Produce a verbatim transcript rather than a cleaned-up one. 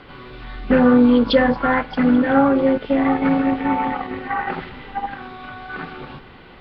No, you just like to know you can.